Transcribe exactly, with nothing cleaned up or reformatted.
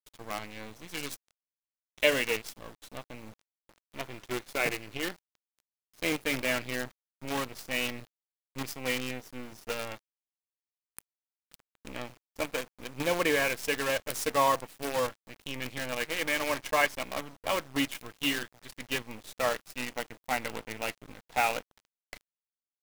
Piranhas. These are just everyday smokes. Nothing, nothing too exciting in here. Same thing down here. More of the same. Miscellaneous is, uh, you know, something. If nobody had a cigarette, a cigar before they came in here and they're like, "Hey, man, I want to try something." I would, I would reach for here just to give them a start, see if I could find out what they like in their palate.